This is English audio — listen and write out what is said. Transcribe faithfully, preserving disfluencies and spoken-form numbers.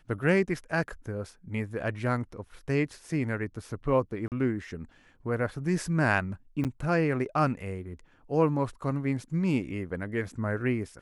The greatest actors need the adjunct of stage scenery to support the illusion, whereas this man, entirely unaided, almost convinced me even against my reason.